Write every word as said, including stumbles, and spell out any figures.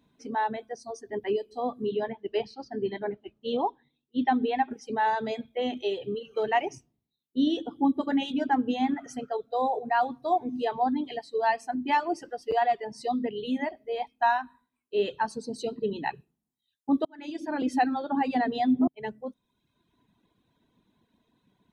Aproximadamente son setenta y ocho millones de pesos en dinero en efectivo y también aproximadamente eh, mil dólares. Y junto con ello también se incautó un auto, un Kia Morning en la ciudad de Santiago y se procedió a la detención del líder de esta eh, asociación criminal. Junto con ello se realizaron otros allanamientos en Ancud.